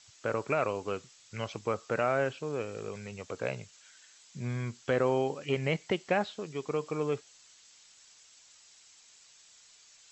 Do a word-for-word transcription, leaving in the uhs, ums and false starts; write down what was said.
Pero claro, que no se puede esperar eso de, de un niño pequeño. Mm, pero en este caso yo creo que lo de